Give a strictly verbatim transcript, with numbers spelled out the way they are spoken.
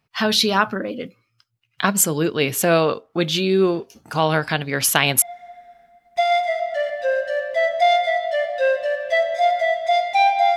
how she operated. Absolutely. So would you call her kind of your science?